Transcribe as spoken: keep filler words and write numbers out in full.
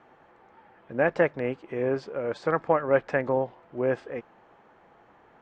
And that technique is a center point rectangle with a